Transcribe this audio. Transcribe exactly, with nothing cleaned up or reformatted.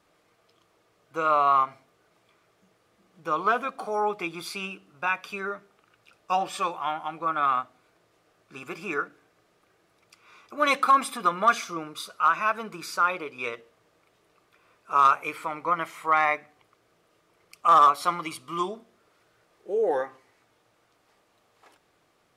The, the leather coral that you see back here, also I'm going to leave it here. When it comes to the mushrooms, I haven't decided yet uh, if I'm going to frag uh, some of these blue or